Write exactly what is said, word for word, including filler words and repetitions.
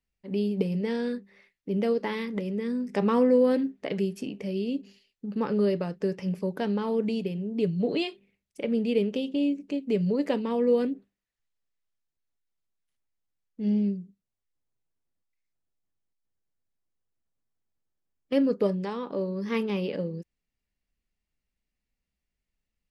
Đi đến ờ, đến đâu ta? Đến ờ, Cà Mau luôn. Tại vì chị thấy mọi người bảo từ thành phố Cà Mau đi đến điểm Mũi ấy. Sẽ mình đi đến cái cái cái điểm Mũi Cà Mau luôn. Ừ. Hết một tuần đó, ở hai ngày ở